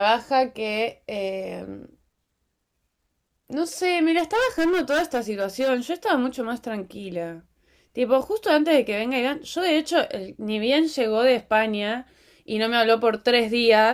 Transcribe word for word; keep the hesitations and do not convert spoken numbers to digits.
baja que... Eh, no sé, me la está bajando toda esta situación. Yo estaba mucho más tranquila. Tipo, justo antes de que venga Iván, yo de hecho, el, ni bien llegó de España y no me habló por tres días,